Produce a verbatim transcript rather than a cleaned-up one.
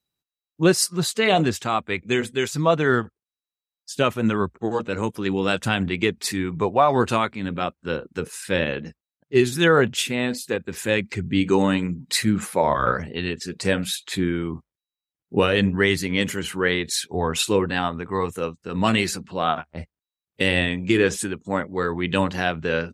let's let's stay on this topic. There's there's some other stuff in the report that hopefully we'll have time to get to. But while we're talking about the the Fed, is there a chance that the Fed could be going too far in its attempts to, well, in raising interest rates or slow down the growth of the money supply and get us to the point where we don't have the